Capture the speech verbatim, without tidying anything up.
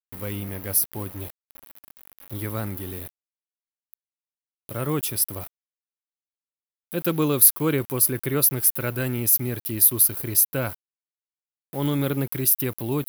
во имя Господне. Евангелие. Пророчество. Это было вскоре после крестных страданий и смерти Иисуса Христа. Он умер на кресте плотью